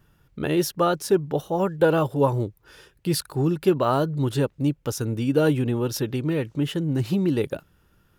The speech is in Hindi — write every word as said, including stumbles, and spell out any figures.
मैं इस बात से बहुत डरा हुआ हूँ कि स्कूल के बाद मुझे अपनी पसंदीदा यूनिवर्सिटी में एडमिशन नहीं मिलेगा।